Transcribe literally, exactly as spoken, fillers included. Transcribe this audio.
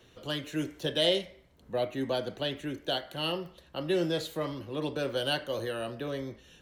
Plain Truth Today, brought to you by the plain truth dot com. I'm doing this from a little bit of an echo here. I'm doing